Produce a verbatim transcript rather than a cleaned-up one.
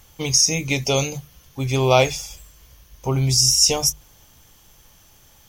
Remixé Get On With Your Life pour le musicien Stevie Wonder.